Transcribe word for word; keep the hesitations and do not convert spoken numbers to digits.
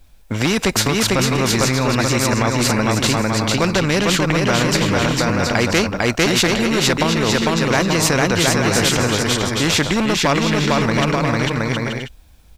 V F X పనుల్లో బిజీగా ఉన్న ఈ సినిమాకి సంబంధించి కొంత మేర షూటింగ్ బ్యాలెన్స్ ఉన్నారు. అయితే అయితే షెడ్యూల్ జపాన్ లో జపాన్ ప్లాన్ చేశారు. ఈ షెడ్యూల్ లో పాల్గొన్న